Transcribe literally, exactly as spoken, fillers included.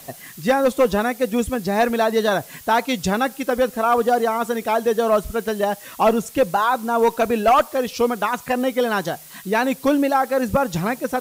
जी हाँ दोस्तों, झनक के जूस में जहर मिला दिया जा रहा है ताकि झनक की तबीयत खराब हो जाए और यहाँ से निकाल दिया जाए और हॉस्पिटल चल जाए और उसके बाद ना वो कभी लौट कर इस शो में डांस करने के लिए ना जाए। यानी कुल मिलाकर इस बार झनक के साथ